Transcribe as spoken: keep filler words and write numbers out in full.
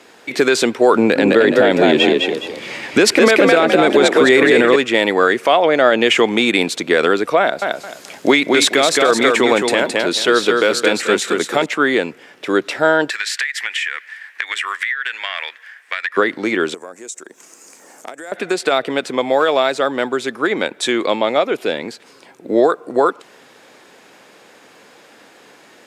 To this important and very timely issue. This commitment document was created in early January following our initial meetings together as a class. We discussed our mutual intent to serve the best interests of the country and to return to the statesmanship that was revered and modeled by the great leaders of our history. I drafted this document to memorialize our members' agreement to, among other things, work